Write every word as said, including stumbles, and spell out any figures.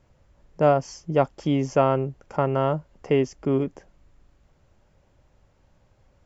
does Yakizakana taste good